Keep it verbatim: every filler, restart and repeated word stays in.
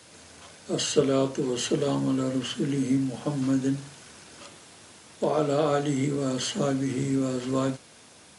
अस्सलातु वस्सलामु अला रसूलिहि मुहम्मदिन व अला आलिहि व अस्हाबिहि व अज़वाजिहि